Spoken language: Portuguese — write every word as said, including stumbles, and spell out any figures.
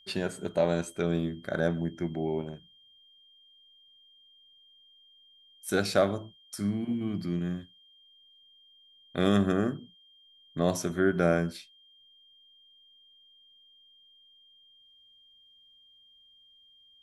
Tinha, eu tava nessa também, cara, é muito boa, né? Você achava tudo, né? Aham. Nossa, é verdade.